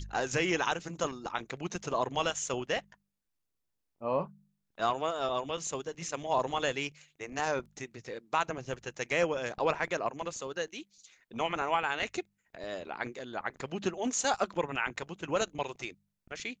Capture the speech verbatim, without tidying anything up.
زي اللي عارف انت العنكبوتة الأرملة السوداء. اه. الأرملة الأرملة السوداء دي سموها أرملة ليه؟ لأنها بت... بت... بعد ما بتتجاوز أول حاجة الأرملة السوداء دي نوع من أنواع العناكب. آه، العنك... العنكبوت الأنثى أكبر من عنكبوت الولد مرتين. ماشي.